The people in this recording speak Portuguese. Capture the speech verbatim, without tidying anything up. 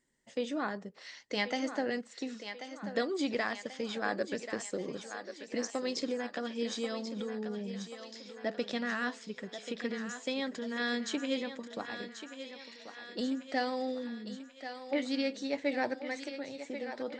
Feijoada. Tem até Feijoada. restaurantes que Tem até dão restaurantes de que tem graça até dão feijoada para de as graça pessoas, feijoada para as principalmente pessoas, ali sabe, naquela principalmente região ali naquela do região da pequena do África, da que fica ali no pequena África, centro, que na fica ali no antiga região centro, na portuária. antiga região portuária. Então, Então, eu diria que a feijoada, por eu mais que é diria que a conhecida em feijoada, todo por